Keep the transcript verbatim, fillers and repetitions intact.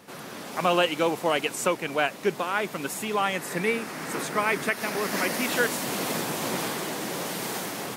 I'm gonna let you go before I get soaking wet. Goodbye from the Sea Lions to me. Subscribe, check down below for my t-shirts.